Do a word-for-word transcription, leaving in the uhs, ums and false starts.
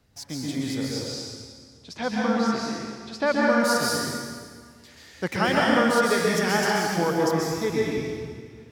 asking Jesus, just have mercy, just have mercy. The kind of mercy that he's asking for is pity.